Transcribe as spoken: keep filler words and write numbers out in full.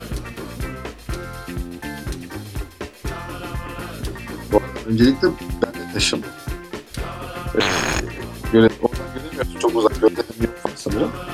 Öncelikle ben de taşındım. Ee, göre, oradan göremiyorsun, çok uzak, gözlerim yok sanırım.